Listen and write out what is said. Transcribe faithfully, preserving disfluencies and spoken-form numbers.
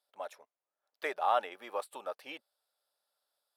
છું. તે દાન એવી વસ્તુ નથી